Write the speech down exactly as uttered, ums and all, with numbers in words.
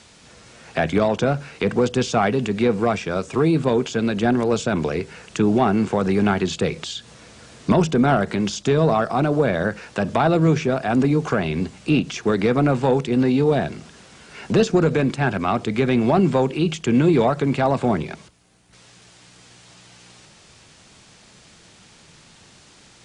At Yalta, it was decided to give Russia three votes in the General Assembly to one for the United States. Most Americans still are unaware that Belarusia and the Ukraine each were given a vote in the U N. This would have been tantamount to giving one vote each to New York and California.